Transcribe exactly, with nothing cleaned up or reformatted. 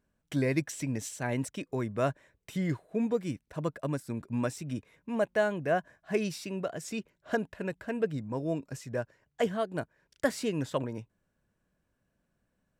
ꯀ꯭ꯂꯦꯔꯤꯛꯁꯤꯡꯅ ꯁꯥꯏꯟꯁꯀꯤ ꯑꯣꯏꯕ ꯊꯤ-ꯍꯨꯝꯕꯒꯤ ꯊꯕꯛ ꯑꯃꯁꯨꯡ ꯃꯁꯤꯒꯤ ꯃꯇꯥꯡꯗ ꯍꯩꯁꯤꯡꯕ ꯑꯁꯤ ꯍꯟꯊꯅ ꯈꯟꯕꯒꯤ ꯃꯋꯣꯡ ꯑꯁꯤꯗ ꯑꯩꯍꯥꯛꯅ ꯇꯁꯦꯡꯅ ꯁꯥꯎꯅꯤꯡꯉꯤ ꯫